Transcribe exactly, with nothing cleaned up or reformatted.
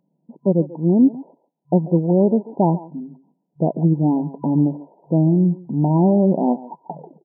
for the glimpse of the word of fashion that we want on the same miry outside.